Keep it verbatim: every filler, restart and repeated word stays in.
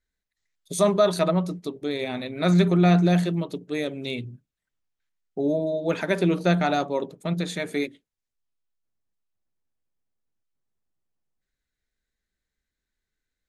خصوصا بقى الخدمات الطبية، يعني الناس دي كلها هتلاقي خدمة طبية منين؟ و- والحاجات اللي قلت لك عليها برضه، فأنت شايف إيه؟